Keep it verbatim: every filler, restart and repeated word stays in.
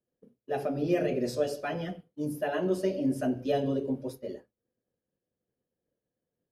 La familia regresó a España, instalándose en Santiago de Compostela.